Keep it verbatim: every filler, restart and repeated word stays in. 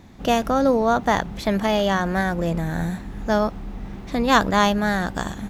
แกก็รู้ว่าแบบฉันพยายามมากเลยนะแล้วฉันอยากได้มากอะ